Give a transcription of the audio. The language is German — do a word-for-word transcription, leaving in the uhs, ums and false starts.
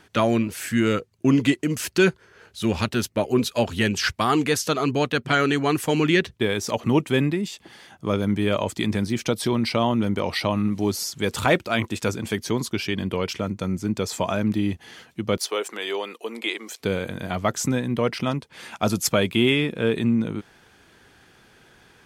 Down für Ungeimpfte. So hat es bei uns auch Jens Spahn gestern an Bord der Pioneer One formuliert. Der ist auch notwendig, weil wenn wir auf die Intensivstationen schauen, wenn wir auch schauen, wo es, wer treibt eigentlich das Infektionsgeschehen in Deutschland, dann sind das vor allem die über zwölf Millionen ungeimpfte Erwachsene in Deutschland. Also zwei G in